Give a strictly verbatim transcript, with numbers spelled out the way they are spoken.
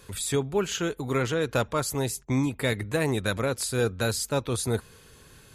Все больше угрожает опасность никогда не добраться до статусных